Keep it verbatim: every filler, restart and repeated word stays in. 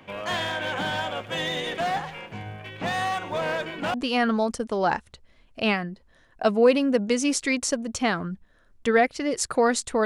The animal to the left, and, avoiding the busy streets of the town, directed its course toward